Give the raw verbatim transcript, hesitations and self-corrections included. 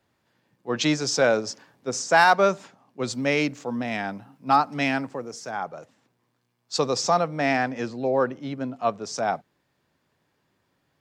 where Jesus says, the Sabbath was made for man, not man for the Sabbath. So the Son of Man is Lord even of the Sabbath.